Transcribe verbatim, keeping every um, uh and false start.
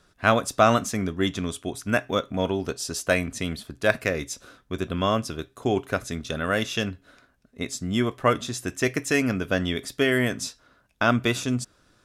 how it's balancing the regional sports network model that's sustained teams for decades with the demands of a cord-cutting generation, its new approaches to ticketing and the venue experience, ambitions